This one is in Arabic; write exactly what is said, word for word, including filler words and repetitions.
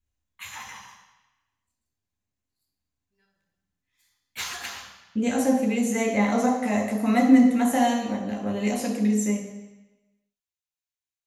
ليه اصلا كبير ازاي؟ يعني قصدك ككوميتمنت مثلا، ولا ولا ليه اصلا كبير ازاي؟